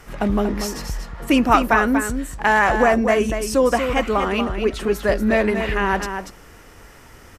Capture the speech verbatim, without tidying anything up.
amongst, amongst theme park, theme park fans, fans uh, when, uh, when they, they saw the headline, the headline which was that Merlin, Merlin had